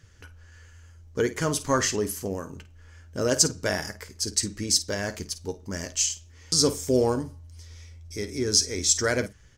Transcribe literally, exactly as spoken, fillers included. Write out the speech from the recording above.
but it comes partially formed. Now that's a back. It's a two-piece back. It's book matched. This is a form. It is a Stradivari.